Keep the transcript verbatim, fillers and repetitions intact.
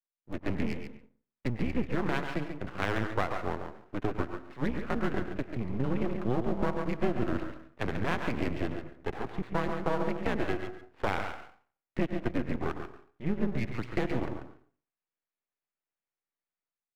with Indeed. Indeed is your matching and hiring platform with over three hundred fifty million global monthly visitors and a matching engine that helps you find quality candidates fast. Ditch the busy work. Use Indeed for scheduling.